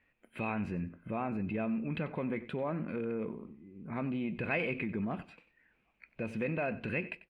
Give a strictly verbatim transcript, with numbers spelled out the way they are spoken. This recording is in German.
Wahnsinn, Wahnsinn. Die haben unter Konvektoren, äh, haben die Dreiecke gemacht, dass wenn da Dreck